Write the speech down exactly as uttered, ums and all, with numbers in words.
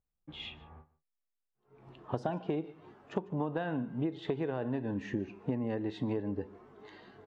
Hasankeyf çok modern bir şehir haline dönüşüyor yeni yerleşim yerinde.